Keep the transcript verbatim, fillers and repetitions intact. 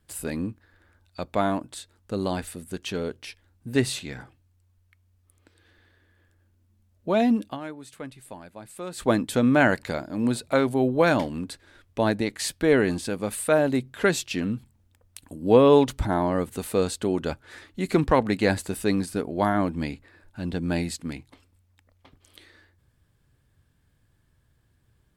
thing about the life of the church this year. When I was twenty-five, I first went to America and was overwhelmed by the experience of a fairly Christian world power of the First Order. You can probably guess the things that wowed me and amazed me.